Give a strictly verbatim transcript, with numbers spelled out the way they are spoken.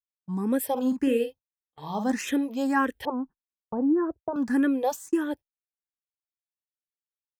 मम समीपे आवर्षं व्ययार्थं पर्याप्तं धनं न स्यात्।